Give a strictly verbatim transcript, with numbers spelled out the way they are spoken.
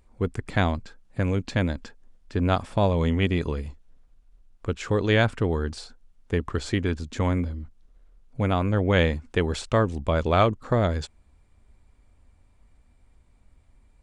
with the Count and Lieutenant did not follow immediately, but shortly afterwards they proceeded to join them. When on their way, they were startled by loud cries